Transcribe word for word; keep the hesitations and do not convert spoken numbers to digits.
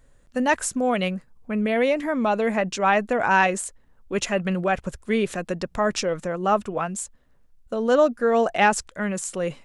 The next morning, when Mary and her mother had dried their eyes, which had been wet with grief at the departure of their loved ones, the little girl asked earnestly,